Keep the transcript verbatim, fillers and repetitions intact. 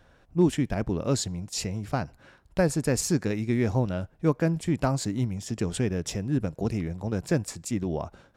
陆续逮捕了二十名嫌疑犯。但是在事隔一个月后呢，又根据当时一名十九岁的前日本国铁员工的证词记录啊，